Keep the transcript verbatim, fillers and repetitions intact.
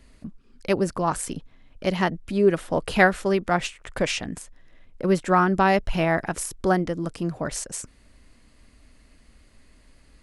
It was glossy. It had beautiful, carefully brushed cushions. It was drawn by a pair of splendid-looking horses.